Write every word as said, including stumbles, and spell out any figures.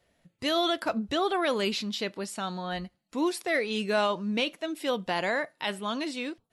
build a build a relationship with someone, boost their ego, make them feel better, as long as you